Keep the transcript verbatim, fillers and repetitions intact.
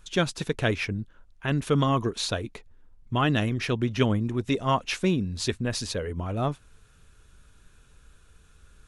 justification, and for Margaret's sake, my name shall be joined with the arch-fiend's, if necessary, my love."